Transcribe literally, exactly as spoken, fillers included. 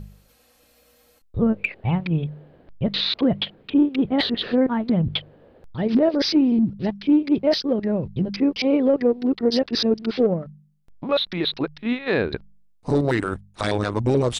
Look, Andy. It's split. T V S is her ident. I've never seen that T V S logo in a two K logo bloopers episode before. Must be a split T V S. Oh waiter, I'll have a bowl of